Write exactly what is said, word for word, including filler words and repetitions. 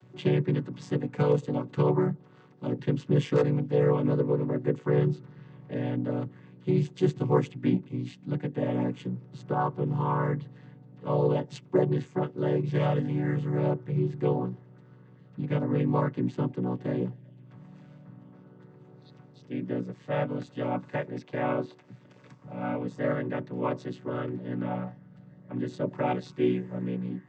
champion at the Pacific Coast in October. Uh, Tim Smith, Shorty McNair, another one of our good friends. And uh, he's just a horse to beat. He's, look at that action. Stopping hard. All that, spreading his front legs out, his ears are up. He's going. You got to remark him something, I'll tell you. Steve does a fabulous job cutting his cows. Uh, I was there and got to watch this run, and uh, I'm just so proud of Steve. I mean, he